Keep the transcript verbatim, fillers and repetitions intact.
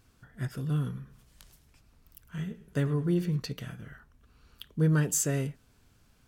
at the loom. Right? They were weaving together. We might say,